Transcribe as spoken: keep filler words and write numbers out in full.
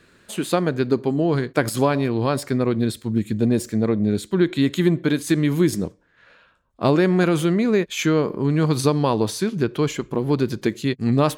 саме для допомоги так званій Луганській Народній Республіці, Донецькій Народній Республіці, які він перед цим і визнав. Але ми розуміли, що у нього замало сил для того, щоб проводити такі наступи